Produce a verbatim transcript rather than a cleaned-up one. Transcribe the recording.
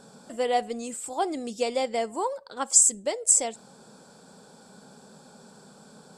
Imabraben yeffɣen mgal adabu ɣef ssebba n tsertit.